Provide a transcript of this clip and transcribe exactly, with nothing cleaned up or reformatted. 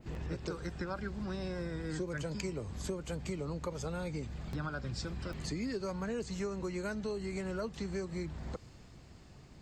Esto, ¿Este barrio cómo es? Súper tranquilo, súper tranquilo, nunca pasa nada aquí. ¿Llama la atención todo? Sí, de todas maneras, si yo vengo llegando, llegué en el auto y veo que